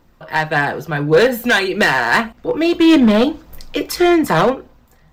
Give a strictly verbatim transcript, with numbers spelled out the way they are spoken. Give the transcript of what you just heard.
ever. It was my worst nightmare. But me being me, it turns out